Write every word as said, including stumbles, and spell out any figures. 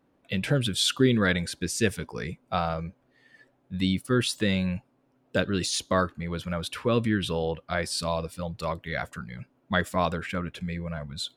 in terms of screenwriting specifically, um, the first thing that really sparked me was when I was twelve years old, I saw the film Dog Day Afternoon. My father showed it to me when I was